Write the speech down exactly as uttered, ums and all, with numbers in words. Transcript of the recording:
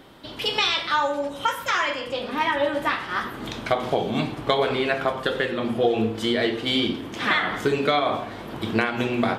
พี่แมนเอาฮอตซาวด์อะไรเจ๋งๆมาให้เราได้รู้จักคะครับผมก็วันนี้นะครับจะเป็นลำโพง จี ไอ พี ค่ะซึ่งก็อีกนามหนึ่งแบบ